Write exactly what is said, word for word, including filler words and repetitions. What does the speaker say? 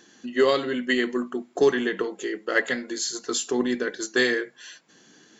you all will be able to correlate, okay, back end, this is the story that is there.